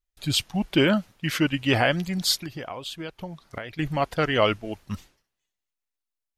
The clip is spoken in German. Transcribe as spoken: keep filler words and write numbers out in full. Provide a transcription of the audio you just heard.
Dispute, die für die geheimdienstliche Auswertung reichlich Material boten.